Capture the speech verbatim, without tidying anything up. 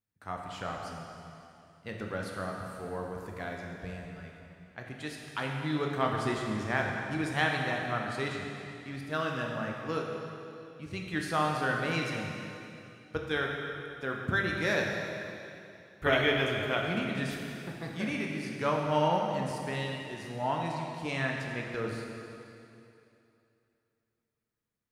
coffee shops and hit the restaurant before with the guys in the band. Like, I could just, I knew what conversation he was having. He was having that conversation. He was telling them, like, look, you think your songs are amazing, but they're they're pretty good. Pretty but good doesn't cut. You need to just you need to just go home and spend as long as you can to make those